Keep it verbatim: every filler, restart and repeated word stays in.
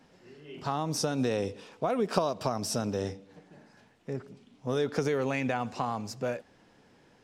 Palm Sunday. Why do we call it Palm Sunday? It, well, because they, they were laying down palms, but